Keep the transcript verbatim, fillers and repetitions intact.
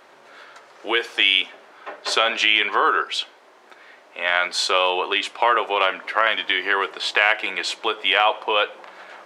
with the SunG inverters. And so at least part of what I'm trying to do here with the stacking is split the output